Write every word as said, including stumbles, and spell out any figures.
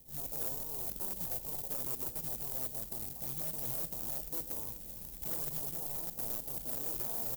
แต่ว่าถ้าสถานการณ์โควิดหรือสถานการณ์อะไรต่างๆทำให้เราไม่สามารถที่จะให้เราทำได้ว่าแต่ละตัดได้อีกแล้ว